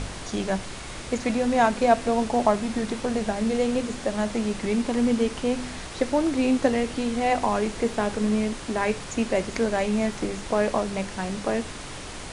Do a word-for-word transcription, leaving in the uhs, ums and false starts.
कीजिएगा। इस वीडियो में आगे आप लोगों को और भी ब्यूटीफुल डिज़ाइन मिलेंगे। जिस तरह से ये ग्रीन कलर में देखें, शिफॉन ग्रीन कलर की है और इसके साथ उन्होंने लाइट सी पैचेस लगाई हैं स्लीव्स पर और नेक लाइन पर।